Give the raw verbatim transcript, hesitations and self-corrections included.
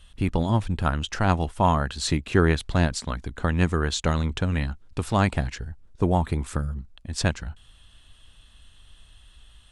People oftentimes travel far to see curious plants like the carnivorous Darlingtonia, the flycatcher, the walking fern, et cetera.